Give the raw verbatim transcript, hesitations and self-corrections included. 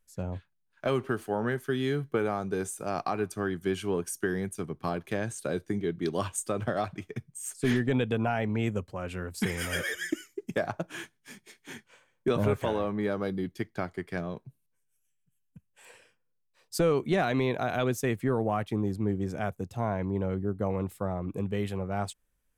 So I would perform it for you, but on this uh, auditory visual experience of a podcast, I think it would be lost on our audience. So you're going to deny me the pleasure of seeing it. Yeah. You'll have okay. to follow me on my new TikTok account. So, yeah, I mean, I, I would say if you were watching these movies at the time, you know, you're going from Invasion of Astro